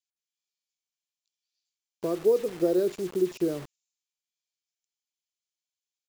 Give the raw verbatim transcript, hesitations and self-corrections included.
погода в горячем ключе